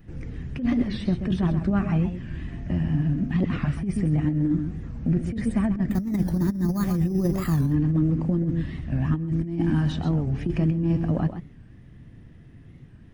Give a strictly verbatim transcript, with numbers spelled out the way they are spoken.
كل هالاشياء بترجع بتوعي هالاحاسيس اللي عنا، وبتصير تساعدنا كمان يكون عنا وعي جوه حالنا لما بنكون عم نتناقش او في كلمات او